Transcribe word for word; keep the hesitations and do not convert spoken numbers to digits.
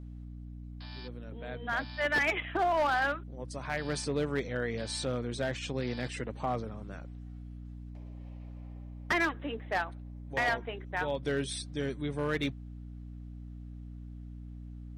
You live in a bad... Not bad that I know of. Well, it's a high-risk delivery area, so there's actually an extra deposit on that. I don't think so. Well, I don't think so. Well, there's... There, we've already...